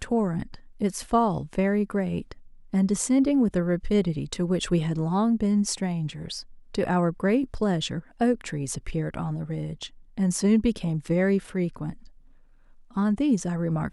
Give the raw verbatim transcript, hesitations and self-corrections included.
torrent, its fall very great, and descending with a rapidity to which we had long been strangers. To our great pleasure, oak trees appeared on the ridge, and soon became very frequent. On these I remarked